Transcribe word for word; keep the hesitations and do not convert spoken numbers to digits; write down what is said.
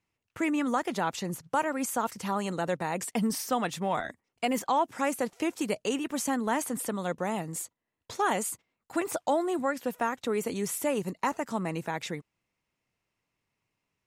premium luggage options, buttery soft Italian leather bags, and so much more. And is all priced at fifty to eighty percent less than similar brands. Plus, Quince only works with factories that use safe and ethical manufacturing.